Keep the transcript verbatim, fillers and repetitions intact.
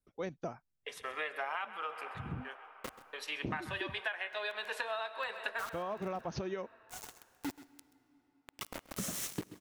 Cuenta. Eso es verdad, pero, te, pero si paso yo mi tarjeta, obviamente se va a dar cuenta. No, pero la paso yo.